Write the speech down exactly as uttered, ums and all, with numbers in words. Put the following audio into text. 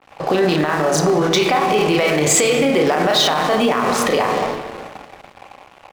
quindi in mano asburgica, e divenne sede dell'ambasciata di Austria.